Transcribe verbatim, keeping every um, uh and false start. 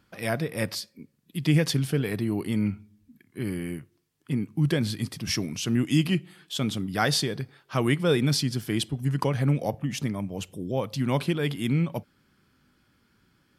er det, at i det her tilfælde er det jo en, øh, en uddannelsesinstitution, som jo ikke, sådan som jeg ser det, har jo ikke været inde og sige til Facebook, vi vil godt have nogle oplysninger om vores brugere. De er jo nok heller ikke inde og